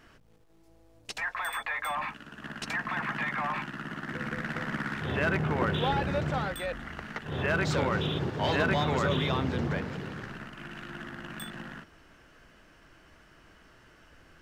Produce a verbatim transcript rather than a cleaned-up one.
Steer clear for takeoff. Steer clear for takeoff. Set a course. Fly to the target. Set a Sir, course. All Set the bombers are rearmed and ready.